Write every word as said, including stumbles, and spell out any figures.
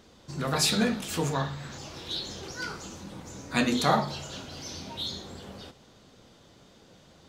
le rationnel qu'il faut voir. Un État